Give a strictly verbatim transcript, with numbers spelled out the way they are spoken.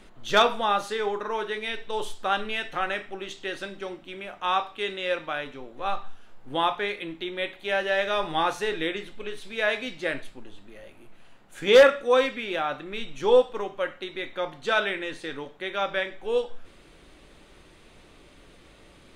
जब वहां से ऑर्डर हो जाएंगे तो स्थानीय थाने पुलिस स्टेशन चौकी में आपके नियर बाय जो होगा वहां पे इंटीमेट किया जाएगा। वहां से लेडीज पुलिस भी आएगी, जेंट्स पुलिस भी आएगी। फिर कोई भी आदमी जो प्रॉपर्टी पे कब्जा लेने से रोकेगा बैंक को,